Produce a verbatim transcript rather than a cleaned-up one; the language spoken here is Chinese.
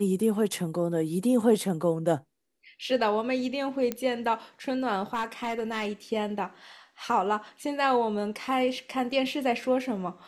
你一定会成功的，一定会成功的。是的，我们一定会见到春暖花开的那一天的。好了，现在我们开始看电视在说什么。